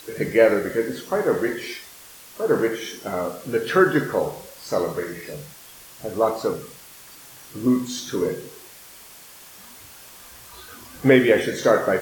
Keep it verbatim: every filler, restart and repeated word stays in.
together because it's quite a rich, quite a rich uh, liturgical celebration. It has lots of roots to it. Maybe I should start by